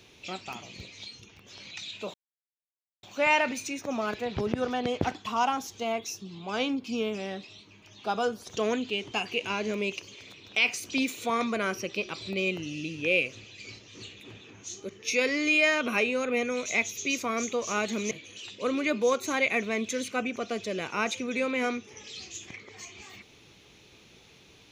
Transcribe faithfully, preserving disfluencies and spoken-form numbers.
बता रहा हूँ। तो खैर अब इस चीज़ को मारते हैं गोली, और मैंने अट्ठारह स्टैक्स माइन किए हैं कबल स्टोन के, ताकि आज हम एक एक्सपी फार्म बना सकें अपने लिए। तो चलिए भाई और बहनों, एक्सपी फार्म तो आज हमने, और मुझे बहुत सारे एडवेंचर्स का भी पता चला। आज की वीडियो में हम